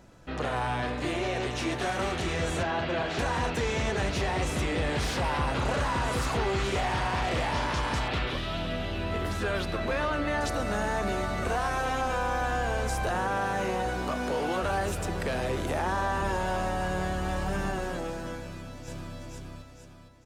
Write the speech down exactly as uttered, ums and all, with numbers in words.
Проверь, чьи-то руки задрожат и на части шар расхуяря. И все, что было между нами, растает, по полу растекая.